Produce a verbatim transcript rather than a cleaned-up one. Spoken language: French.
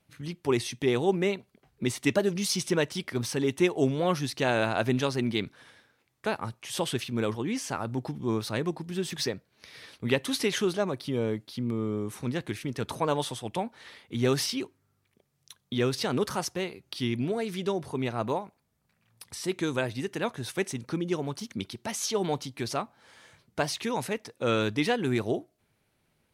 public pour les super-héros, mais, mais c'était pas devenu systématique comme ça l'était au moins jusqu'à Avengers Endgame. Là, tu sors ce film-là aujourd'hui, ça aurait beaucoup, ça aurait beaucoup plus de succès. Donc il y a toutes ces choses-là moi, qui, euh, qui me font dire que le film était trop en avance sur son temps. Et il y a aussi, il y a aussi un autre aspect qui est moins évident au premier abord, c'est que, voilà, je disais tout à l'heure que en fait, c'est une comédie romantique, mais qui n'est pas si romantique que ça, parce que en fait, euh, déjà le héros,